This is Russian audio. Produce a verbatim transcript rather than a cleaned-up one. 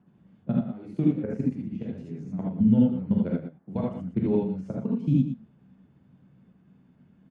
История российской печати знала много-много важных переломных событий.